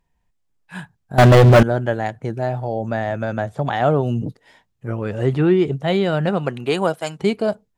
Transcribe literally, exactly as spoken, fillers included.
Anh em mình lên Đà Lạt thì tha hồ mà mà mà sống ảo luôn. Rồi ở dưới em thấy ờ, nếu mà mình ghé qua Phan Thiết á